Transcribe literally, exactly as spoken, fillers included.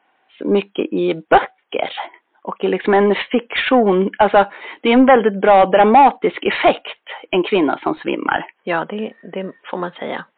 mycket i böcker. Och liksom en fiktion, alltså det är en väldigt bra dramatisk effekt, en kvinna som svimmar. Ja, det, det får man säga.